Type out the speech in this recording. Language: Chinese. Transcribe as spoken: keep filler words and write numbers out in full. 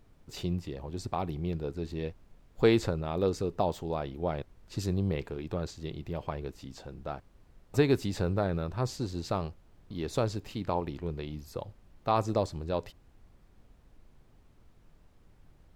清洁，就是把里面的这些灰尘啊、垃圾倒出来以外，其实你每隔一段时间一定要换一个集尘袋。这个集尘袋呢，它事实上也算是剃刀理论的一种。大家知道什么叫剃